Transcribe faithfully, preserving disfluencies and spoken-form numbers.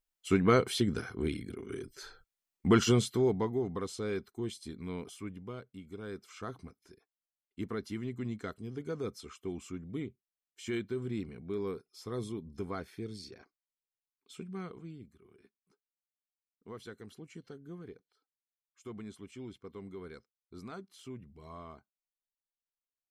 Судьба всегда выигрывает. Большинство богов бросает кости, но судьба играет в шахматы, и противнику никак не догадаться, что у судьбы все это время было сразу два ферзя. Судьба выигрывает. Во всяком случае, так говорят. Что бы ни случилось, потом говорят: знать судьба.